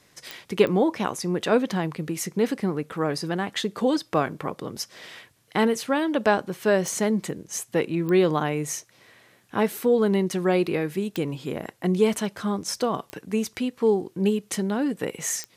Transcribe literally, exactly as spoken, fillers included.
to get more calcium, which over time can be significantly corrosive and actually cause bone problems. And it's round about the first sentence that you realise, I've fallen into radio vegan here, and yet I can't stop. These people need to know this.